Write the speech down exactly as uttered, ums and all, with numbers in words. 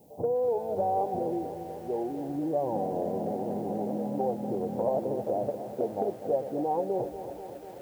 You know what I mean?